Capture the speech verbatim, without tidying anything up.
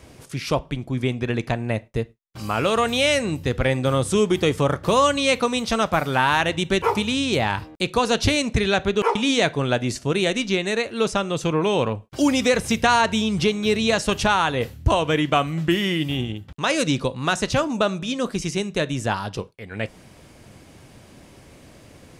shop in cui vendere le cannette. Ma loro niente, prendono subito i forconi e cominciano a parlare di pedofilia. E cosa c'entri la pedofilia con la disforia di genere lo sanno solo loro. Università di ingegneria sociale, poveri bambini. Ma io dico, ma se c'è un bambino che si sente a disagio e non è